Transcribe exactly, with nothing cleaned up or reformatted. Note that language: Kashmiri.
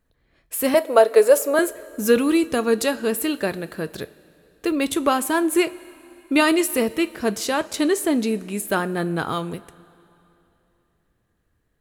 صحت مرکزس منٛز ضروٗری توجہ حٲصل کرنہٕ خٲطرٕ، تہٕ مےٚ چھُ باسان ز میانہِ صحتٕکۍ خدشات چھنہٕ سنجیدگی سان نننہٕ آمٕتۍ۔